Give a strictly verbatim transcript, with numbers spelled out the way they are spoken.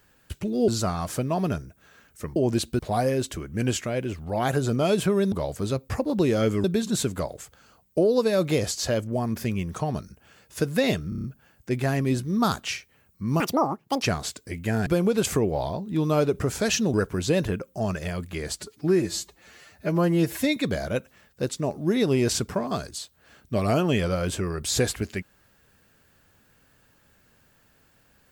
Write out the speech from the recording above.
bizarre phenomenon. From all this, players to administrators, writers, and those who are in golfers are probably over the business of golf. All of our guests have one thing in common. For them, the game is much, much more than just a game. If you've been with us for a while, you'll know that professional represented on our guest list. And when you think about it, that's not really a surprise. Not only are those who are obsessed with the